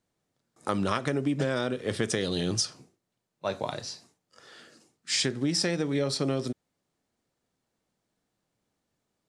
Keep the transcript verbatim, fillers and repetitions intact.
I'm not going to be mad if it's aliens. Likewise. Should we say that we also know the